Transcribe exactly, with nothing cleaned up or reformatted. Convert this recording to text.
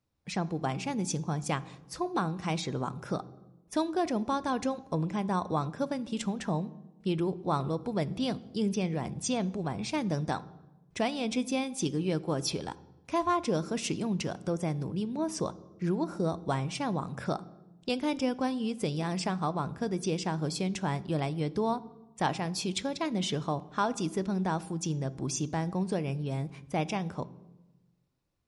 尚不完善的情况下，匆忙开始了网课。从各种报道中，我们看到网课问题重重，比如网络不稳定、硬件软件不完善等等。转眼之间几个月过去了，开发者和使用者都在努力摸索如何完善网课。眼看着关于怎样上好网课的介绍和宣传越来越多，早上去车站的时候，好几次碰到附近的补习班工作人员在站口